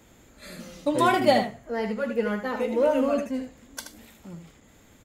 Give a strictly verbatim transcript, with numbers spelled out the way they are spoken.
ഉമ്മ കൊടുക്ക.